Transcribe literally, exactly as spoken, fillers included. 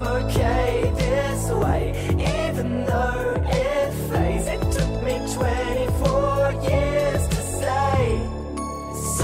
Okay, this way, even though it fades. It took me twenty-four years to say